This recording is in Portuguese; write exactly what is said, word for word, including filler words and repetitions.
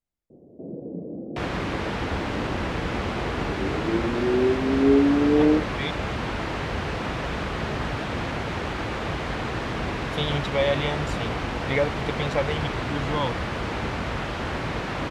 Sim, a gente vai ali antes, sim. Obrigado por ter pensado em mim, João.